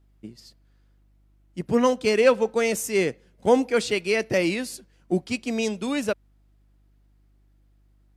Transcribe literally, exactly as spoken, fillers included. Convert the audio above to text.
isso. E por não querer, eu vou conhecer como que eu cheguei até isso, o que que me induz a